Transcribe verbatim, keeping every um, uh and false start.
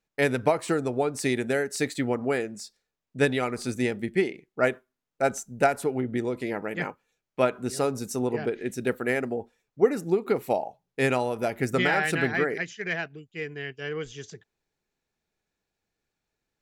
and the Bucks are in the one seed and they're at sixty-one wins, then Giannis is the M V P, right? That's that's what we'd be looking at right yeah. now. But the yeah. Suns, it's a little yeah. bit, it's a different animal. Where does Luka fall in all of that? Because the yeah, maps have been I, great. I should have had Luka in there. That was just a